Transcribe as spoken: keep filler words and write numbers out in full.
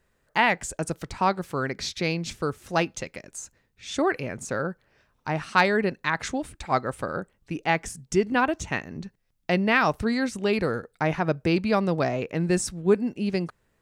X as a photographer in exchange for flight tickets. Short answer, I hired an actual photographer. The X did not attend. And now, three years later, I have a baby on the way, and this wouldn't even